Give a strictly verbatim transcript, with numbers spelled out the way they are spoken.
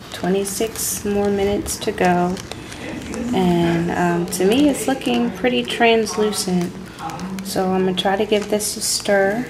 twenty-six more minutes to go, and um, to me it's looking pretty translucent. So I'm gonna try to give this a stir.